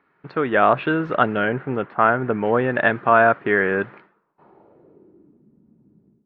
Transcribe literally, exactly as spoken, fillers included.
Continental yachts are known from the time of the Mauryan Empire period.